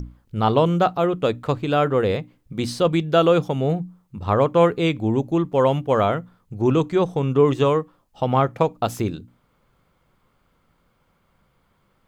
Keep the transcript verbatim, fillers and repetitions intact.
নালন্দা আৰু তক্ষশিলাৰ দৰে বিশ্ববিদ্যালয়সমূহ ভাৰতৰ এই গুৰুকুল পৰম্পৰাৰ গোলকীয় সৌন্দৰ্যৰ সমাৰ্থক আছিল।